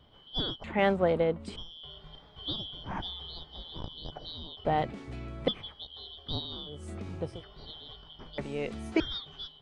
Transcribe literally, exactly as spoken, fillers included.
translated to that this is attributes.